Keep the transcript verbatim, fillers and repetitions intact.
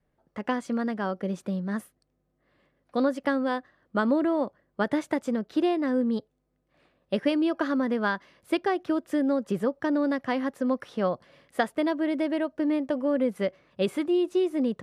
高橋真奈がお送りしています。この時間は守ろう私たちのきれいな海。 エフエム 横浜では世界共通の持続可能な開発目標サステナブルデベロップメントゴールズ エスディージーズ に